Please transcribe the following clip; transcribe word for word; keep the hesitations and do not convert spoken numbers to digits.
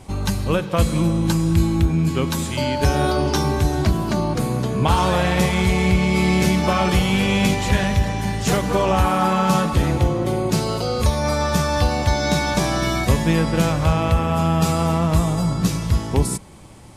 letadlům do křídel. Malej balíček čokolády, tobě drahá